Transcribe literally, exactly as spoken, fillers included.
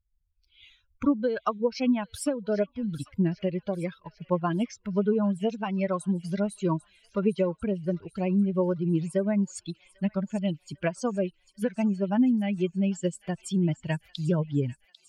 Próby ogłoszenia pseudorepublik na terytoriach okupowanych spowodują zerwanie rozmów z Rosją, powiedział prezydent Ukrainy Wołodymyr Zełenski na konferencji prasowej zorganizowanej na jednej ze stacji metra w Kijowie.